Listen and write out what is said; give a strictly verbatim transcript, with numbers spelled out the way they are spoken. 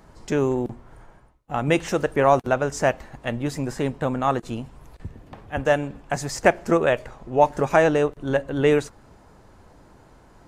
to uh, make sure that we're all level set and using the same terminology. And then as we step through it, walk through higher la la layers